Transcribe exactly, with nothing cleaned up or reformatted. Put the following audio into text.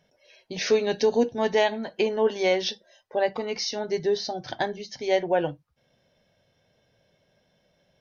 Il faut une autoroute moderne Hainaut-Liège pour la connexion des deux centres industriels wallons.